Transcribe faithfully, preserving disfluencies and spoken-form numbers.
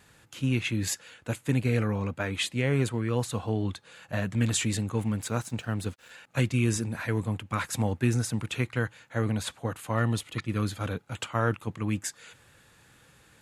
key issues that Fine Gael are all about, the areas where we also hold uh, the ministries in government. So that's in terms of ideas in how we're going to back small business in particular, how we're going to support farmers, particularly those who've had a, a tired couple of weeks.